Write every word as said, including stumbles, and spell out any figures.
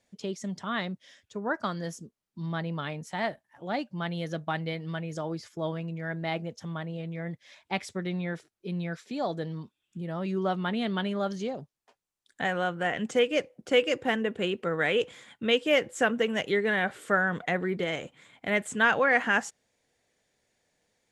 take some time to work on this money mindset. Like money is abundant, money is always flowing, and you're a magnet to money, and you're an expert in your, in your field. And, you know, you love money and money loves you. I love that. And take it, take it pen to paper, right? Make it something that you're going to affirm every day. And it's not where it has